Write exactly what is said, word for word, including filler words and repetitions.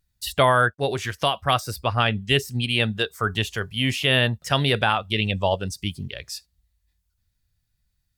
start? What was your thought process behind this medium that for distribution? Tell me about getting involved in speaking gigs.